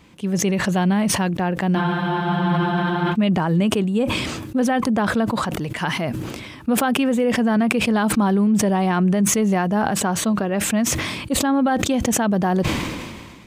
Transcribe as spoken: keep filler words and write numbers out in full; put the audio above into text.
कि वज़ीर ख़ज़ाना इसहाक़ डार का नाम में डालने के लिए वज़ारत दाखिला को ख़त लिखा है। वफाकी वज़ीर ख़ज़ाना के ख़िलाफ़ मालूम ज़राए आमदन से ज़्यादा असासों का रेफरेंस इस्लामाबाद की एहतसाब अदालत